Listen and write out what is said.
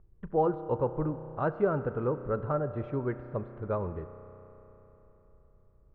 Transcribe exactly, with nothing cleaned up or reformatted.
Falls ఒకప్పుడు Asia అంతటలో ప్రధాన జెస్యూవిట్ సంస్థగా ఉండేది.